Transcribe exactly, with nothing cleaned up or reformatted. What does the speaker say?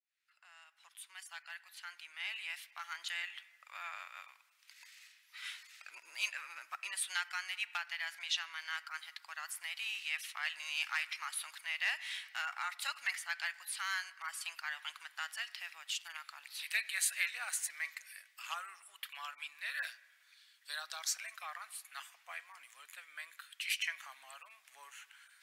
փորձում է սակարկության դիմել եւ պահանջել իննսունականների պատերազմի ժամանակ անհետ կորածների եւ այլնի այդ մասունքները արդյոք մենք սակարկության մասին կարող ենք մտածել թե ոչ շնորհակալություն Գիտեք ես էլի ասացի մենք հարյուր ութ մարմինները վերադարձել ենք առանց նախապայմանի որովհետեւ մենք ճիշտ չենք համարում որ